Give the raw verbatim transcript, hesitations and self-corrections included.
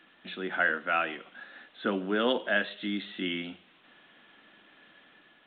actually higher value. So will S G C